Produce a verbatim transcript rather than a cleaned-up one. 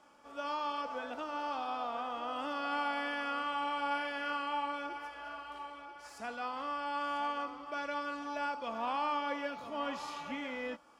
سلام بر آن لبهای خشکید